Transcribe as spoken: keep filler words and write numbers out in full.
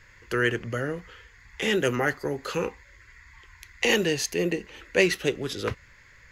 threaded barrel, and a micro comp, and the extended base plate, which is a